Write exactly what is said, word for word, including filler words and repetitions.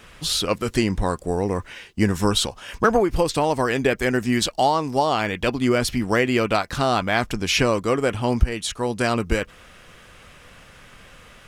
of the theme park world, or Universal. Remember, we post all of our in-depth interviews online at W S B radio dot com after the show. Go to that homepage, scroll down a bit.